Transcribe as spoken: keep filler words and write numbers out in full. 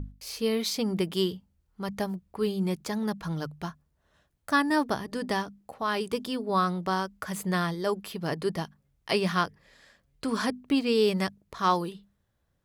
ꯁꯦꯌꯔꯁꯤꯡꯗꯒꯤ ꯃꯇꯝ ꯀꯨꯏꯅ ꯆꯪꯅ ꯐꯪꯂꯛꯄ ꯀꯥꯟꯅꯕ ꯑꯗꯨꯗ ꯈ꯭ꯋꯥꯏꯗꯒꯤ ꯋꯥꯡꯕ ꯈꯥꯖꯅꯥ ꯂꯧꯈꯤꯕ ꯑꯗꯨꯗ ꯑꯩꯍꯥꯛ ꯇꯨꯍꯠꯄꯤꯔꯦꯅ ꯐꯥꯎꯢ ꯫